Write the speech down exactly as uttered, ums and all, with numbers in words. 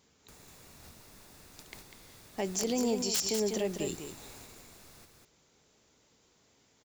отделение десятины дробей